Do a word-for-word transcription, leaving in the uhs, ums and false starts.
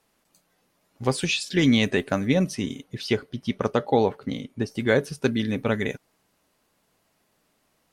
В осуществлении этой Конвенции и всех пяти протоколов к ней достигается стабильный прогресс.